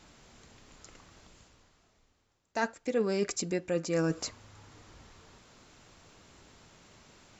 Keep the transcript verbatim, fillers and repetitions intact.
так впервые к тебе проделать